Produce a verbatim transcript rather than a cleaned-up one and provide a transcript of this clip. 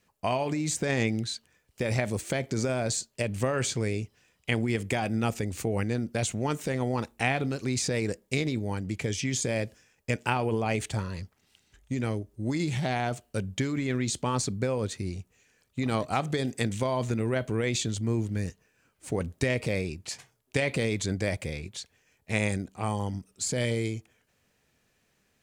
all these things that have affected us adversely, and we have gotten nothing for. And then that's one thing I want to adamantly say to anyone, because you said in our lifetime, you know, we have a duty and responsibility. You know, I've been involved in the reparations movement for decades, decades and decades. And um, say